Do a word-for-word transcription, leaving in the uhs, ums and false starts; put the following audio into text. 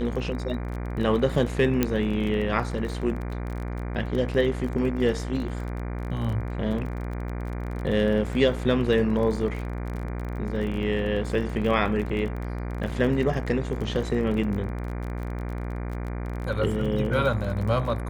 نخش مثلا لو دخل فيلم زي عسل اسود اكيد هتلاقي فيه كوميديا صريخ، اه فاهم. آه في افلام زي الناظر، زي آه، صعيدي في الجامعه الامريكيه، الافلام دي الواحد كان نفسه يخشها سينما جدا. الافلام دي آه، فعلا يعني مهما